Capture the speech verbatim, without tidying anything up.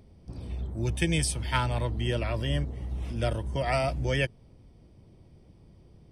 وتني سبحان ربي العظيم للركوع بويك